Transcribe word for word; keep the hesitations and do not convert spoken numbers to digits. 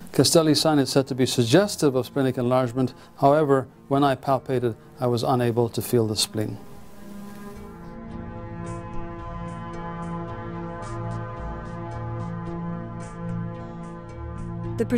Castelli's sign is said to be suggestive of splenic enlargement. However, when I palpated, I was unable to feel the spleen.